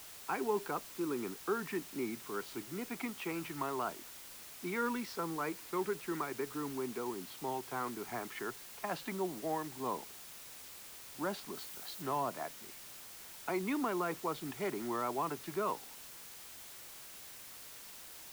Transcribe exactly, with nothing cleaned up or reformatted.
I woke up feeling an urgent need for a significant change in my life. The early sunlight filtered through my bedroom window in small-town New Hampshire, casting a warm glow. Restlessness gnawed at me. I knew my life wasn't heading where I wanted to go.